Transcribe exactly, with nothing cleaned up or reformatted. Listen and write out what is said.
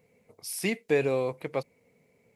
Sí, pero ¿qué pasó?